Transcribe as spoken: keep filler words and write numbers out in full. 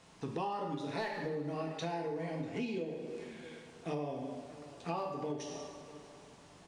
The bottoms, the hackamore knot tied around the heel uh, of the bowstring.